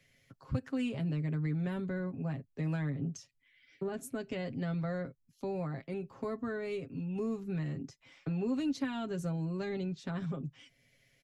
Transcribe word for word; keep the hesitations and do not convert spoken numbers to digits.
quickly and they're going to remember what they learned. Let's look at number four, incorporate movement. A moving child is a learning child.